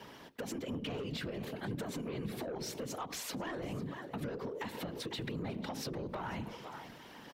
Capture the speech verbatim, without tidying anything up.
doesn't engage with and doesn't reinforce this upswelling of local efforts which have been made possible by